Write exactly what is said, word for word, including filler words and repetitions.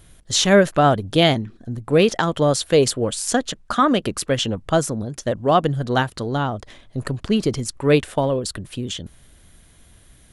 The sheriff bowed again, and the great outlaw's face wore such a comic expression of puzzlement that Robin Hood laughed aloud and completed his great follower's confusion.